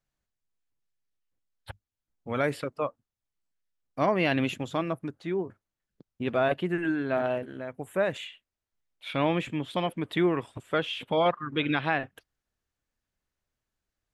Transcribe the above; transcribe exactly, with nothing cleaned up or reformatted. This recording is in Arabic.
وليس طائر. اه يعني مش مصنف من الطيور، يبقى اكيد ال- الخفاش، عشان هو مش مصنف من الطيور. الخفاش فار بجناحات.